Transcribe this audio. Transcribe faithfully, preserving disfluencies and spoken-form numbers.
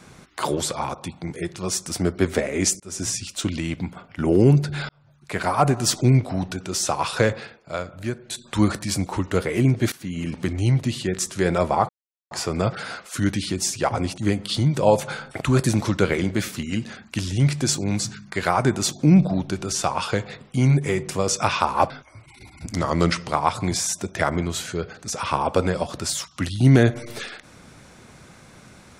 Großartigem, etwas, das mir beweist, dass es sich zu leben lohnt. Gerade das Ungute der Sache äh, wird durch diesen kulturellen Befehl, benimm dich jetzt wie ein Erwachsener, führ dich jetzt ja nicht wie ein Kind auf. Durch diesen kulturellen Befehl gelingt es uns, gerade das Ungute der Sache in etwas erhaben. In anderen Sprachen ist der Terminus für das Erhabene auch das Sublime.